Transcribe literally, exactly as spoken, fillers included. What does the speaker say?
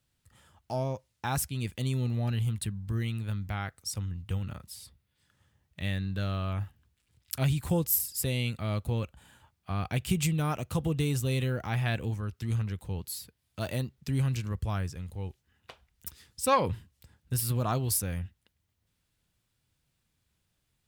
all asking if anyone wanted him to bring them back some donuts. And uh, uh, he quotes saying, uh, quote, uh, I kid you not, a couple days later, I had over three hundred quotes uh, and three hundred replies, end quote. So, this is what I will say.